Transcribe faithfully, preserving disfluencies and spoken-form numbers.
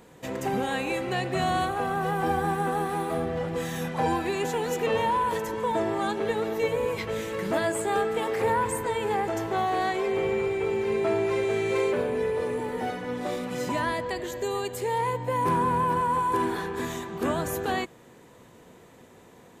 Твоим ногам увижу взгляд полон любви, глаза прекрасные твои. Я так жду тебя, Господи.